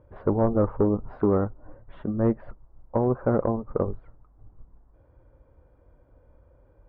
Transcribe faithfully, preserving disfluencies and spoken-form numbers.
is a wonderful sewer. She makes all her own clothes.